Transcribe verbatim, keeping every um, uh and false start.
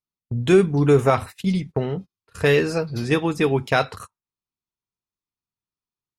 deux boulevard Philippon, treize, zéro zéro quatre